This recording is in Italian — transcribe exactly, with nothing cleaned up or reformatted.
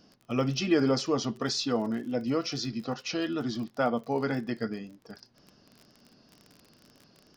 Alla vigilia della sua soppressione, la diocesi di Torcello risultava povera e decadente.